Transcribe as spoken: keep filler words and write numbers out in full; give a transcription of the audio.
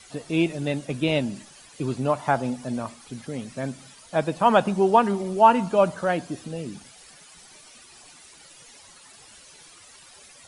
to eat, and then again, it was not having enough to drink. And at the time, I think we're wondering, why did God create this need?